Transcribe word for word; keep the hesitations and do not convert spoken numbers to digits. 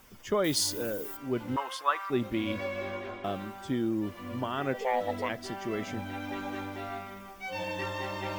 choice uh, would most likely be um, to monitor the tax situation